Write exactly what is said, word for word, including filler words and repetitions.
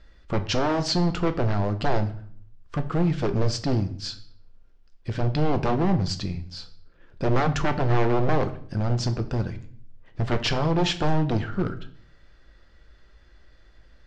For joy soon Torpenhow again, for grief at misdeeds, if indeed there were misdeeds, that made Torpenhow remote and unsympathetic, and for childish vanity hurt.